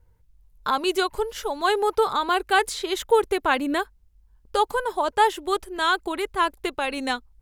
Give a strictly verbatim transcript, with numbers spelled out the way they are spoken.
আমি যখন সময়মতো আমার কাজ শেষ করতে পারি না, তখন হতাশ বোধ না করে থাকতে পারি না।